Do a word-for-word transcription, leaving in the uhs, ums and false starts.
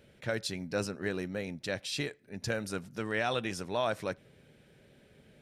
coaching doesn't really mean jack shit in terms of the realities of life. Like,